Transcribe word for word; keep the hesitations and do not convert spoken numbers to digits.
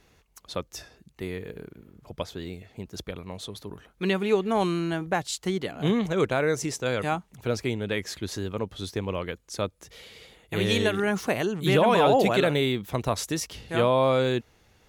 Så att det hoppas vi inte spelar någon så stor roll. Men ni har väl gjort någon batch tidigare? Mm, jag har gjort. Det här är den sista jag gör. Ja. För den ska in i det exklusiva då på Systembolaget. Så att, ja, men gillar eh, du den själv? Blir ja, den bra, jag tycker eller? Den är fantastisk. Ja. Jag